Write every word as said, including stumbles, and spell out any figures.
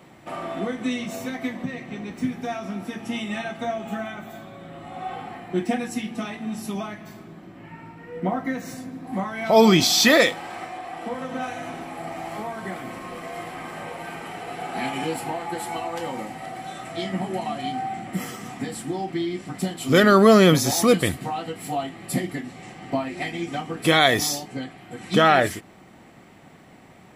With the second pick in the two thousand fifteen N F L Draft, the Tennessee Titans select Marcus Mariota. Holy shit! Quarterback, Oregon. And it is Marcus Mariota in Hawaii. This will be potentially Leonard Williams is slipping. Private flight taken by any number two guys. Guys.